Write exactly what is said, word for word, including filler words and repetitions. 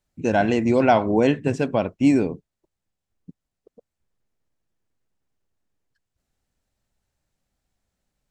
Literal le dio la vuelta a ese partido.